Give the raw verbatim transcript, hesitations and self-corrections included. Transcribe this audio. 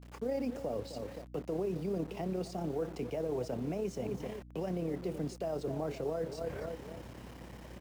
pretty close, but the way you and Kendo-san worked together was amazing, blending your different styles of martial arts.